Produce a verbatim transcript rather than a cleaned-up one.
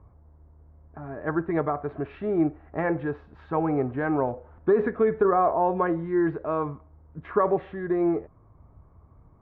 uh, everything about this machine and just sewing in general. Basically, throughout all my years of troubleshooting